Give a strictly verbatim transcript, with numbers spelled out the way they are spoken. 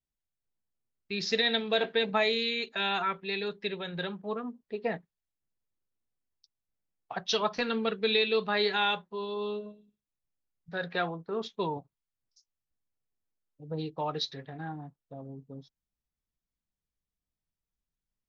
तीसरे नंबर पे भाई अ, आप ले लो तिरुवनंतपुरम, ठीक है। और चौथे नंबर पे ले लो भाई आप अ, उधर क्या बोलते हो उसको, भाई एक और स्टेट है ना, क्या बोलते हैं उसको?